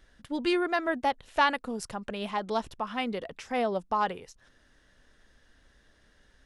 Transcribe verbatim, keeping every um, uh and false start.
It will be remembered that Fanico's company had left behind it a trail of bodies.